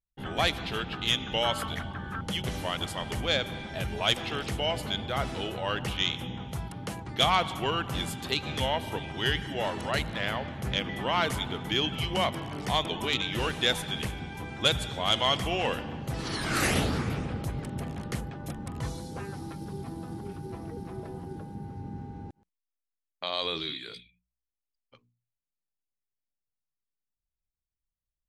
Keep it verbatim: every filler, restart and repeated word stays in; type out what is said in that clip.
Life Church in Boston. You can find us on the web at life church boston dot org. God's Word is taking off from where you are right now and rising to build you up on the way to your destiny. Let's climb on board. Hallelujah.